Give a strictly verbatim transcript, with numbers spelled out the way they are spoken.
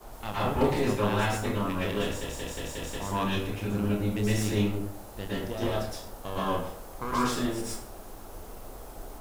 A book is the last thing on my list. I'm on it because I'm going to be missing the depth of persons,